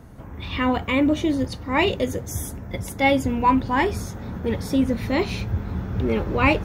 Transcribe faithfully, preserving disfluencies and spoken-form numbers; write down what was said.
how it ambushes its prey is it's, it stays in one place when it sees a fish, and then it waits